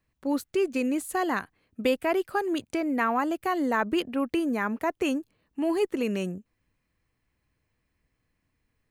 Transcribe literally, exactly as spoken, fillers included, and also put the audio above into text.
ᱯᱩᱥᱴᱤ ᱡᱤᱱᱤᱥ ᱥᱟᱞᱟᱜ ᱵᱮᱠᱟᱨᱤ ᱠᱷᱚᱱ ᱢᱤᱫᱴᱟᱝ ᱱᱟᱶᱟ ᱞᱮᱠᱟᱱ ᱞᱟᱹᱵᱤᱫ ᱨᱩᱴᱤ ᱧᱟᱢ ᱠᱟᱛᱮᱧ ᱢᱩᱦᱤᱛ ᱞᱤᱱᱟᱹᱧ ᱾